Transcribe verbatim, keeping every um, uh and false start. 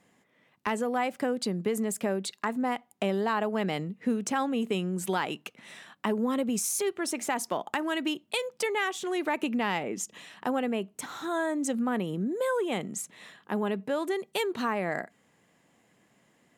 As a life coach and business coach, I've met a lot of women who tell me things like, I want to be super successful. I want to be internationally recognized. I want to make tons of money, millions. I want to build an empire.